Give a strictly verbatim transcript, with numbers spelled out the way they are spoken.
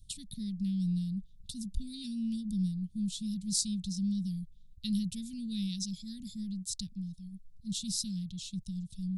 trick heard now and then, to the poor young nobleman whom she had received as a mother, and had driven away as a hard-hearted stepmother, and she sighed as she thought of him.